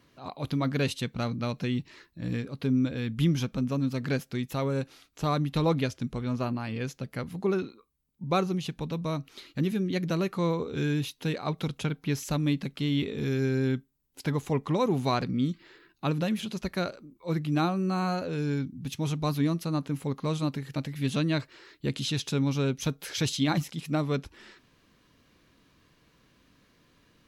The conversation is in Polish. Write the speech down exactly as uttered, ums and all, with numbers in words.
o tym Agreście, prawda, o tej, o tym bimbrze pędzonym z Agrestu i całe, cała mitologia z tym powiązana jest, taka w ogóle bardzo mi się podoba. Ja nie wiem, jak daleko tutaj autor czerpie z samej takiej, z tego folkloru Warmii, ale wydaje mi się, że to jest taka oryginalna, być może bazująca na tym folklorze, na tych, na tych wierzeniach, jakichś jeszcze może przedchrześcijańskich nawet,